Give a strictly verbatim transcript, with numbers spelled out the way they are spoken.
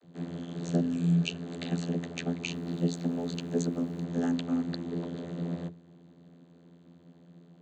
The ancient Catholic Church is the most visible landmark.